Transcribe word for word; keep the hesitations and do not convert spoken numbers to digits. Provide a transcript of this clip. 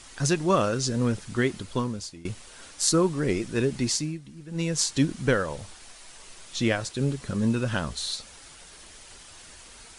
As it was, and with great diplomacy, so great that it deceived even the astute Beryl, she asked him to come into the house.